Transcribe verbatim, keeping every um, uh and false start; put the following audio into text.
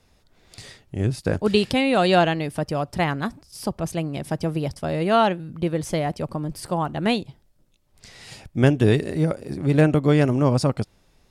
Just det. Och det kan ju jag göra nu för att jag har tränat så pass länge, för att jag vet vad jag gör. Det vill säga att jag kommer inte skada mig. Men du, jag vill ändå gå igenom några saker.